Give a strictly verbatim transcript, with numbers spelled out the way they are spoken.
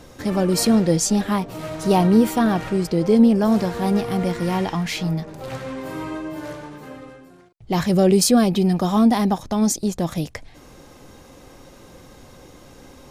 révolution de Xinhai qui a mis fin à plus de deux mille ans de règne impérial en Chine. La révolution est d'une grande importance historique.